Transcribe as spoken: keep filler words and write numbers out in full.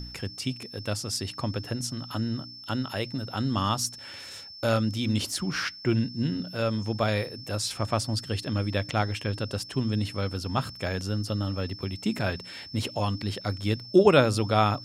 Kritik, dass es sich Kompetenzen an, aneignet, anmaßt, ähm, die ihm nicht zustünden, ähm, wobei das Verfassungsgericht immer wieder klargestellt hat, das tun wir nicht, weil wir so machtgeil sind, sondern weil die Politik halt nicht ordentlich agiert oder sogar